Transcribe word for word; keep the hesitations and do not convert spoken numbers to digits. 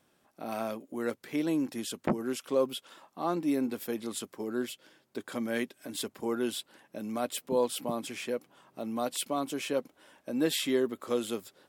Uh, we're appealing to supporters clubs and the individual supporters to come out and support us in match ball sponsorship and match sponsorship. And this year, because of